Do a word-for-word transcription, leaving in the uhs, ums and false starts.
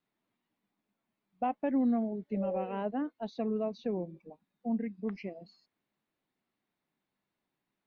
Va per una última vegada a saludar el seu oncle, un ric burgès.